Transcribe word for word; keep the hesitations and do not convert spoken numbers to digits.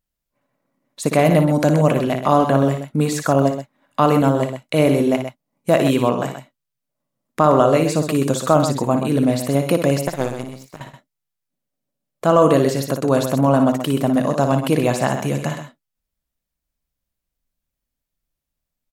Sekä ennen muuta nuorille Aldalle, Miskalle, Alinalle, Eelille ja Iivolle. Paulalle iso kiitos kansikuvan ilmeestä ja kepeistä höyhenistä. Taloudellisesta tuesta molemmat kiitämme Otavan kirjasäätiötä.